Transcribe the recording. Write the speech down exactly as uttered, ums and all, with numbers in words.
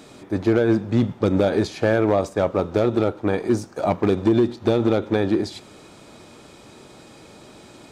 ਤੇ ਜਿਹੜਾ ਵੀ ਬੰਦਾ ਇਸ ਸ਼ਹਿਰ ਵਾਸਤੇ ਆਪਣਾ ਦਰਦ ਰੱਖਣਾ ਹੈ, ਇਸ ਆਪਣੇ ਦਿਲ ਵਿੱਚ ਦਰਦ ਰੱਖਣਾ ਹੈ, ਜੇ ਇਸ